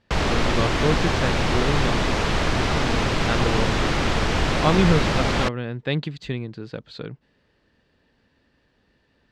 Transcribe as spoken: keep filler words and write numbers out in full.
About four to ten, really young, and the world. I'm your host, Alex Carver, and thank you for tuning into this episode.